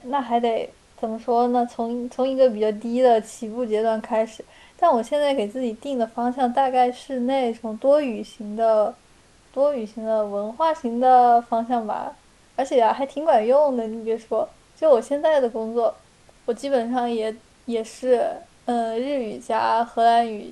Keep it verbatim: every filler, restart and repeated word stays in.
那还得怎么说呢？从从一个比较低的起步阶段开始。但我现在给自己定的方向大概是那种多语型的、多语型的文化型的方向吧，而且啊还挺管用的。你别说，就我现在的工作，我基本上也也是，嗯，日语加荷兰语